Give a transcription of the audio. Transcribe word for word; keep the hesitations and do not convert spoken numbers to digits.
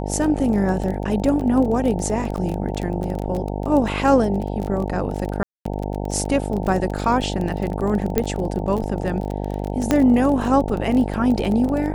Something or other, I don't know what exactly, returned Leopold. Oh, Helen, he broke out with a cry, stifled by the caution that had grown habitual to both of them. Is there no help of any kind anywhere?